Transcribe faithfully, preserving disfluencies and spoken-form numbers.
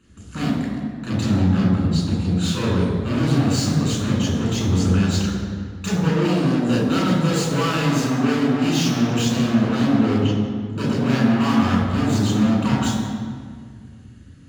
Think, continued Malcolm, speaking slowly, and using the simple speech of which he was the master. To believe that none of this wise and brave nation understand the language that the Grand Monarch uses when he talks.